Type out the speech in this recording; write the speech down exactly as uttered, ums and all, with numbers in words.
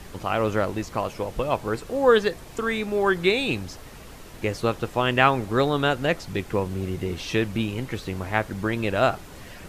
titles or at least college football playoff berths, or is it three more games? Guess we'll have to find out and grill them at next Big twelve Media Day. Should be interesting. Might have to bring it up.